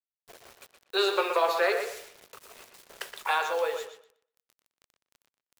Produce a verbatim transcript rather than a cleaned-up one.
This has been Vast Eight. As always,